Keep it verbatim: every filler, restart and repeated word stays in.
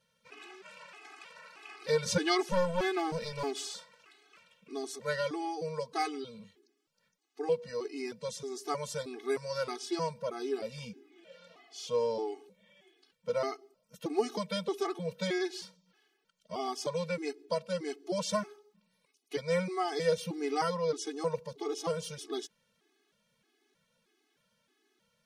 El Señor fue bueno y nos, nos regaló un local propio y entonces estamos en remodelación para ir allí. So, pero estoy muy contento de estar con ustedes. Uh, salud de mi parte de mi esposa, que Nelma, ella es un milagro del Señor. Los pastores saben su historia.